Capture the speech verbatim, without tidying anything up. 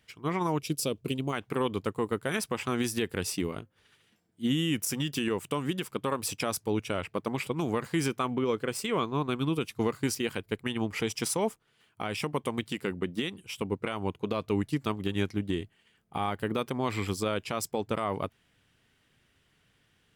Нужно научиться принимать природу такой, как она есть, потому что она везде красивая. И ценить ее в том виде, в котором сейчас получаешь. Потому что, ну, в Архизе там было красиво, но на минуточку в Архиз ехать как минимум шесть часов, а еще потом идти как бы день, чтобы прям вот куда-то уйти там, где нет людей. А когда ты можешь за час-полтора...